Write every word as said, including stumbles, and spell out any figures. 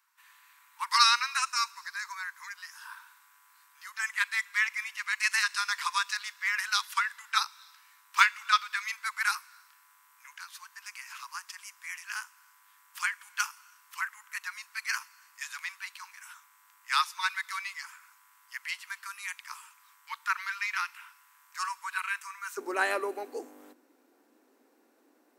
और बड़ा आनंद आता आपको कि देखो मैंने ढूंढ लिया। न्यूटन कहते एक पेड़ के नीचे बैठे थे, अचानक हवा चली, पेड़ हिला, फल टूटा, फल टूटा तो जमीन पे गिरा। न्यूटन सोचने लगे हवा चली, पेड़ हिला, फल टूटा, फल टूट के जमीन पे गिरा, ये जमीन पे क्यों गिरा, ये आसमान में क्यों नहीं गया, ये बीच में क्यों नहीं अटका? उत्तर मिल नहीं रहा था। जो लोग गुजर रहे थे उनमें से बुलाया लोगों को,